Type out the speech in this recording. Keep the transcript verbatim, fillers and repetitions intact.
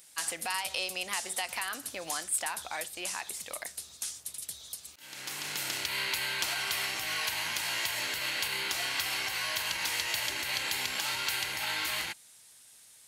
Sponsored by A Mean Hobbies dot com, your one-stop R C hobby store.